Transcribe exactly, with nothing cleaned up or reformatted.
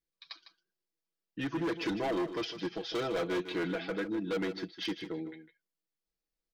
Il évolue actuellement au poste de défenseur avec l'Al Habbani United Chittagong.